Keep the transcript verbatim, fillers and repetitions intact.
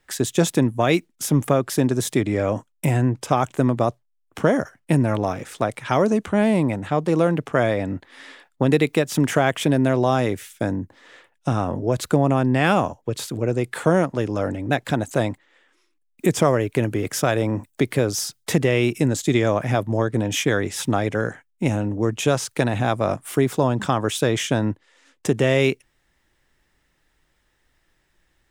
is just invite some folks into the studio and talk to them about prayer in their life. Like, how are they praying and how'd they learn to pray? And when did it get some traction in their life? And uh, what's going on now? What's what are they currently learning? That kind of thing. It's already going to be exciting because today in the studio, I have Morgan and Sherry Snyder, and we're just going to have a free-flowing conversation today.